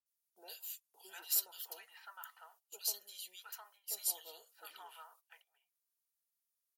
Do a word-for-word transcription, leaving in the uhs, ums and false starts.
neuf rue des Saint-Martin, soixante-dix-huit, cinq cent vingt à Limoges.